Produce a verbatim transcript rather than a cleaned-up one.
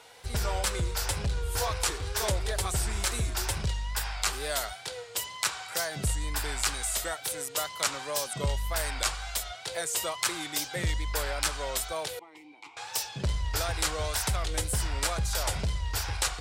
You know me, fuck it, go get my C D. Yeah, crime scene business, Scraps is back on the roads, go find her. Esther Bealey, baby boy on the roads, go find her. Bloody roads coming soon, watch out.